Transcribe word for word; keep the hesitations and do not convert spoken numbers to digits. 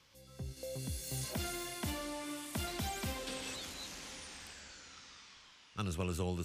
And as well as all the